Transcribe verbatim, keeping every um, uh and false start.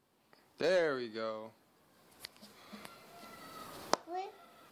There we go.